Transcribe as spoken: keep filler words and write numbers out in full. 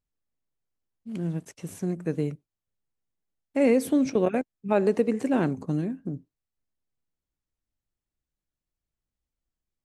Evet, kesinlikle değil. E sonuç olarak halledebildiler mi konuyu? Hı.